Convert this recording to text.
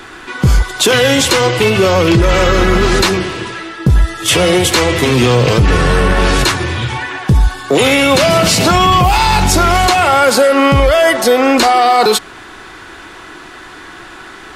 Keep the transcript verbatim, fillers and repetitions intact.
Chain smoking your love, chain smoking your love. We watch the water rise and waiting by the